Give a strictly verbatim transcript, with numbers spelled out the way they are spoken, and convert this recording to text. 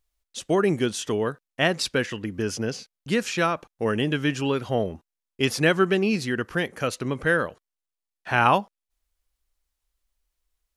sporting goods store, ad specialty business, gift shop, or an individual at home. It's never been easier to print custom apparel. How?